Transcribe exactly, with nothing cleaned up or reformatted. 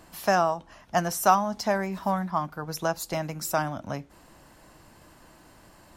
fell, and the solitary horn-honker was left standing silently.